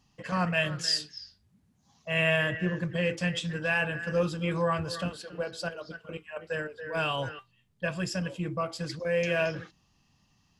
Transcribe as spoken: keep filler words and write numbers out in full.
comments, and people can pay attention to that. And for those of you who are on the Stonesill website, I'll be putting it up there as well. Definitely send a few bucks his way. Uh,